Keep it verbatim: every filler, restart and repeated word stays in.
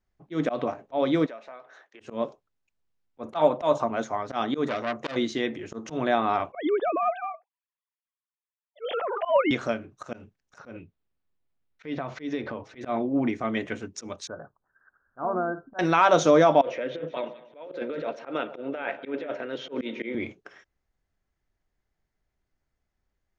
右脚短，把我右脚上，比如说我倒倒躺在床上，右脚上掉一些，比如说重量啊，很很很非常 physical， 非常物理方面就是这么质量。然后呢，在拉的时候要把我全身绑，把我整个脚缠满绷带，因为这样才能受力均匀。